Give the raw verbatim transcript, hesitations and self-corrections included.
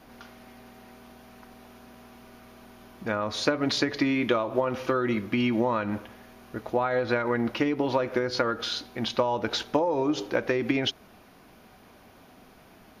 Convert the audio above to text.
Now seven sixty dot one thirty B one requires that when cables like this are ex installed exposed, that they be installed